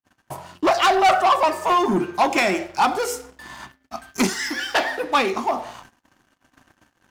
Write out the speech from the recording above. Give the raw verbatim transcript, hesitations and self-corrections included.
Look, I left off on food. Okay, I'm just... Wait, hold on.